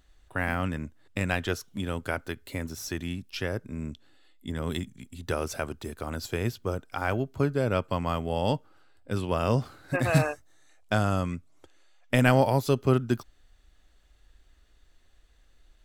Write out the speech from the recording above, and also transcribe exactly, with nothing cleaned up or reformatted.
ground. And, and I just, you know, got the Kansas City Chet, and, you know, it, he does have a dick on his face, but I will put that up on my wall as well. um, and I will also put the